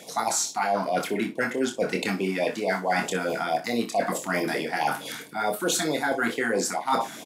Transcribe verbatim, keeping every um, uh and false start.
class-style uh, three D printers, but they can be uh, D I Y into uh, any type of frame that you have. Uh, first thing we have right here is the hot